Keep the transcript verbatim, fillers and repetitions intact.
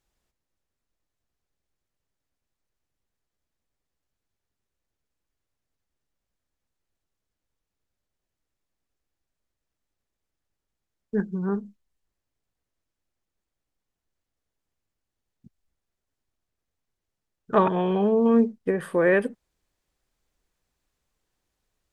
Ajá. Ay, qué fuerte.